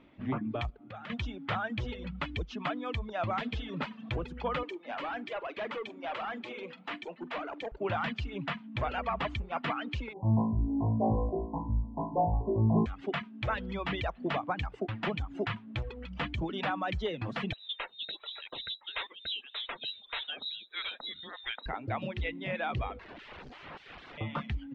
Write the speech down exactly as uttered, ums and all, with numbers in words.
Vimba banji banji ochimanyo lumya banji otukolo lumya banji abajajo lumya banji okutwala kokulanchi balaba bafunya panchi nafu banyomera kuba banafu bonafu tulina majeno sina kanga munyenyera ba